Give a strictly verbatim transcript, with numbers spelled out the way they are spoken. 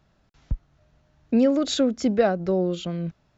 не лучше у тебя должен